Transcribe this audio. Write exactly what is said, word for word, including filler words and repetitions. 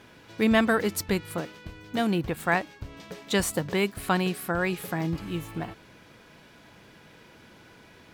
Remember, it's Bigfoot. No need to fret. Just a big, funny, furry friend you've met.